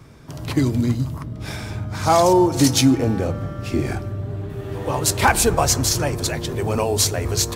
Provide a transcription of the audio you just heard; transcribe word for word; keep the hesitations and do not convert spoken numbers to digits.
Kill me? How did you end up here? Well, I was captured by some slavers. Actually, they weren't all slavers.